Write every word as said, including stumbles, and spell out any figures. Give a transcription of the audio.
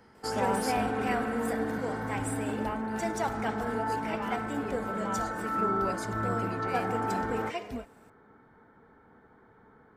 Dừng xe theo hướng dẫn của tài xế. Trân trọng cảm ơn quý khách đã tin tưởng lựa chọn dịch vụ của chúng tôi và kính chúc quý khách một